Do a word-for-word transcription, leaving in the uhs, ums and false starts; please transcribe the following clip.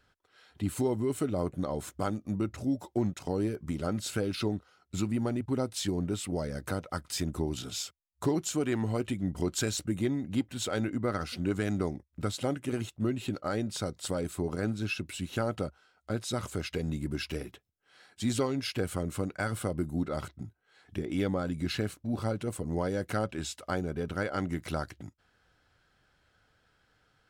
Die Vorwürfe lauten auf Bandenbetrug, Untreue, Bilanzfälschung sowie Manipulation des Wirecard-Aktienkurses. Kurz vor dem heutigen Prozessbeginn gibt es eine überraschende Wendung. Das Landgericht München eins hat zwei forensische Psychiater als Sachverständige bestellt. Sie sollen Stefan von Erfa begutachten. Der ehemalige Chefbuchhalter von Wirecard ist einer der drei Angeklagten.